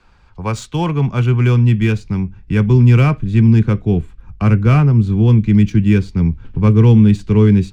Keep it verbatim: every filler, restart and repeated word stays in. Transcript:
Восторгом оживлен небесным, я был не раб земных оков, органом звонким и чудесным в огромной стройности